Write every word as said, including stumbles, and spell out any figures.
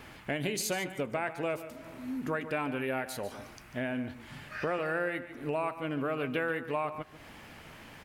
and he sank the back lift right down to the axle. And Brother Eric Lockman and Brother Derek Lockman